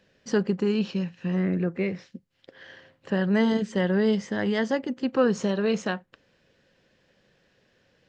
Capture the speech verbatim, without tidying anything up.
Eso que te dije, fe- lo que es Fernet, cerveza. ¿Y allá qué tipo de cerveza?